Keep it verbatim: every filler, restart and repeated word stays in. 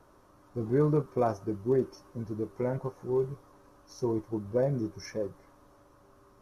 The builder placed the brick into the plank of wood so it would bend into shape.